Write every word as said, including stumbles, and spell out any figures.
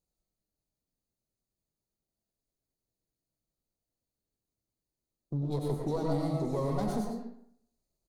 Y efectivamente, y además es